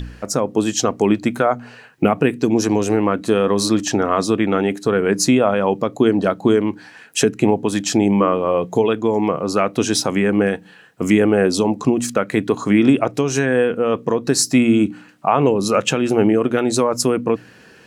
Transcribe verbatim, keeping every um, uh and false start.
Opozičná politika, napriek tomu, že môžeme mať rozličné názory na niektoré veci, a ja opakujem, ďakujem všetkým opozičným kolegom za to, že sa vieme, vieme zomknúť v takejto chvíli. A to, že protesty, áno, začali sme my organizovať svoje protesty.